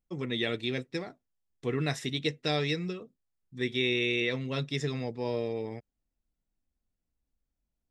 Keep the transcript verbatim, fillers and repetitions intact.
Bueno, ya lo que iba el tema, por una serie que estaba viendo, de que un weón que hice como por